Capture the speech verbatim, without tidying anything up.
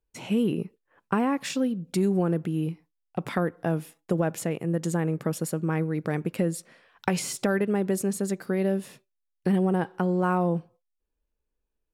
hey, I actually do want to be a part of the website and the designing process of my rebrand, because I started my business as a creative and I want to allow